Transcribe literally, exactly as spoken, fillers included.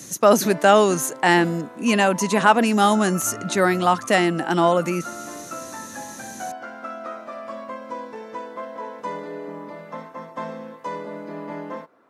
I suppose with those, um, you know, did you have any moments during lockdown and all of these?